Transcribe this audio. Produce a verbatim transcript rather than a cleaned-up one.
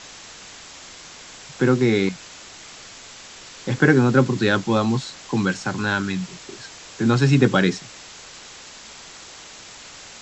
Espero que, espero que en otra oportunidad podamos conversar nuevamente, pues. No sé si te parece.